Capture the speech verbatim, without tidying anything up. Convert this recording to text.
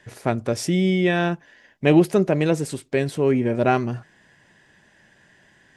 fantasía. Me gustan también las de suspenso y de drama.